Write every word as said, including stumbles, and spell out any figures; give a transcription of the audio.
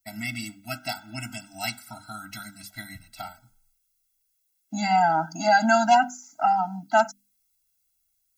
and maybe what that would have been like for her during this period of time. Yeah, yeah, no, that's um, that's